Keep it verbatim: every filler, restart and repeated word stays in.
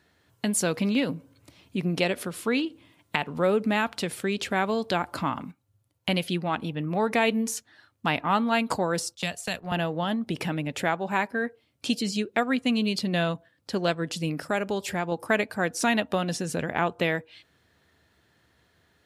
And so can you. You can get it for free at roadmap to free travel dot com. And if you want even more guidance, my online course, Jet Set one oh one, Becoming a Travel Hacker, teaches you everything you need to know to leverage the incredible travel credit card sign-up bonuses that are out there.